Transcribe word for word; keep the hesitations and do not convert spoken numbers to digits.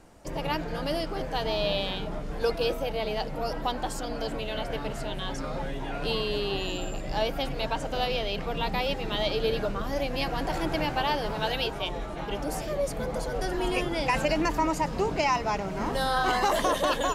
Instagram no me doy cuenta de lo que es en realidad, cuántas son dos millones de personas. Y a veces me pasa todavía de ir por la calle y, mi madre, y le digo, madre mía, ¿cuánta gente me ha parado? Y mi madre me dice, ¿pero tú sabes cuántos son dos millones? Casi eres más famosa tú que Álvaro, ¿no? No.